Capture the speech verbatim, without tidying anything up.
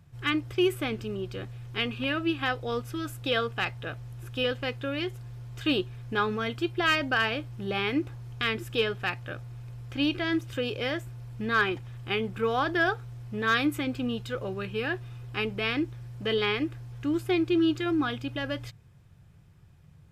and three centimeter. And here we have also a scale factor. Scale factor is three. Now multiply by length and scale factor. three times three is nine, and draw the nine centimeter over here, and then the length two centimeter multiply by three.